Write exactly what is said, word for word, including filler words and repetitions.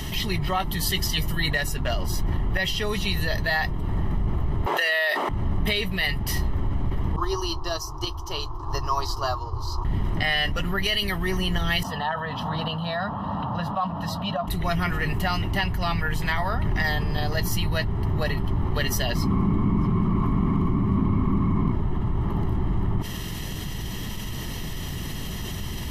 actually dropped to sixty-three decibels. That shows you that, that the pavement really does dictate the noise levels. And but we're getting a really nice and average reading here. Let's bump the speed up to one hundred ten kilometers an hour, and uh, let's see what what it what it says.